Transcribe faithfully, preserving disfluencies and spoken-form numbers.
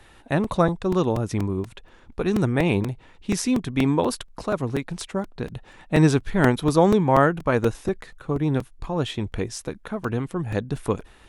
and clanked a little as he moved, but in the main he seemed to be most cleverly constructed, and his appearance was only marred by the thick coating of polishing paste that covered him from head to foot.